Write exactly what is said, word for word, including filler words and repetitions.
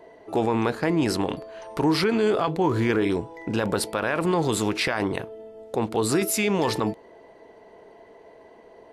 ковим механізмом, пружиною або гирею для безперервного звучання. Композиції можна